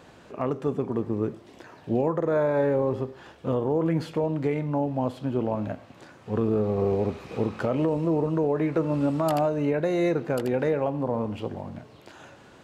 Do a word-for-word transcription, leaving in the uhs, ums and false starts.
அழுத்தத்தை கொடுக்குது. ஓடுற ரோலிங் ஸ்டோன் கெயின் நோ மாஸ்ன்னு சொல்லுவாங்க. ஒரு ஒரு ஒரு கல் வந்து உருண்டு ஓடிக்கிட்டு இருந்தோம்னா அது எடையே இருக்காது, எடையை இழந்துடும் சொல்லுவாங்க.